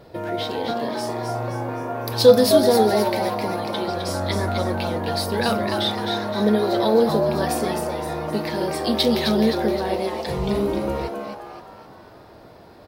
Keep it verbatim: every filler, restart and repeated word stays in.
appreciated this. So this was our way of connecting with Jesus in our public campus through outreach. Um, and it was always a blessing because each encounter provided a new